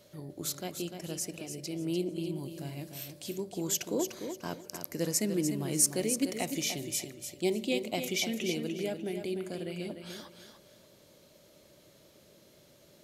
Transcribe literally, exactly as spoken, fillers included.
तो उसका एक तरह से कह लीजिए मेन एम होता है कि वो कॉस्ट को आप आपकी तरह से मिनिमाइज करें विद एफिशिएंसी, यानी कि एक एफिशिएंट लेवल भी आप मेंटेन कर रहे हो